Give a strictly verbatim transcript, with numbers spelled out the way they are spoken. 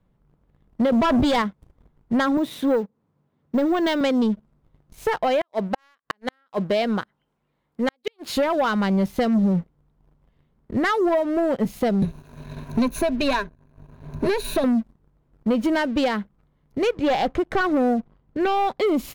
ne bobia na husuo ne hunamani se oye oba ana obema na dwenkyere wo amanyesem hu na wo mu nsem ne tebia ne som ne jinabia ne de ekeka ho no nsi